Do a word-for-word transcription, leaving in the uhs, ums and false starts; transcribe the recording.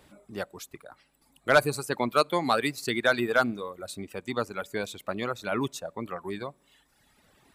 de acústica. Gracias a este contrato, Madrid seguirá liderando las iniciativas de las ciudades españolas en la lucha contra el ruido